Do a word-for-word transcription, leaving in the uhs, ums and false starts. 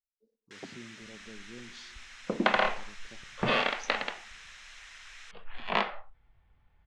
yashyinguraga benshi.